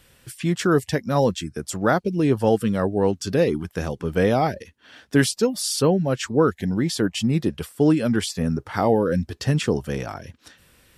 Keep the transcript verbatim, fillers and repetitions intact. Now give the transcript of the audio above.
future of technology that's rapidly evolving our world today with the help of A I. There's still so much work and research needed to fully understand the power and potential of A I.